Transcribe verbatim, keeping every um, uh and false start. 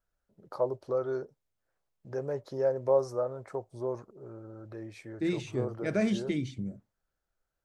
kalıpları demek ki yani bazılarının çok zor e, değişiyor. Çok Değişiyor zor ya da hiç dönüşüyor. değişmiyor.